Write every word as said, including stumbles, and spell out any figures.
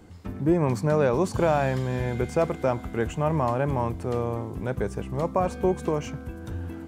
Bija mums nelieli uzkrājumi, bet sapratām, ka priekš normāla remonta nepieciešami vēl pāris tūkstoši.